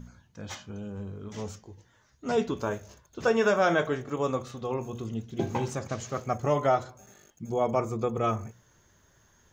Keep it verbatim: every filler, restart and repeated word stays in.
też yy, wosku. No i tutaj. Tutaj nie dawałem jakoś grubo noksudolu, bo tu w niektórych miejscach, na przykład na progach, była bardzo dobra